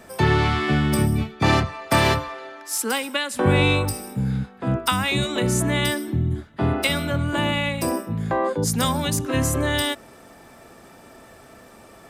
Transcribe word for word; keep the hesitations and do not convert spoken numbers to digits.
Sleigh bells ring, are you listening? In the lane, snow is glistening.